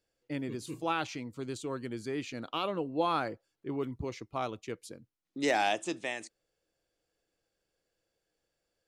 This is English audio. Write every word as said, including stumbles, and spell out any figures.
and it is flashing for this organization. I don't know why they wouldn't push a pile of chips in. Yeah, it's advanced.